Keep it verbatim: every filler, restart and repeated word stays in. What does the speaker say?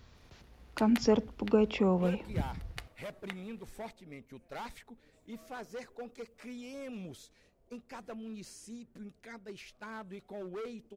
концерт Пугачевой. Reprimindo fortemente o tráfico e fazer com que criemos em cada município, em cada estado e com o eito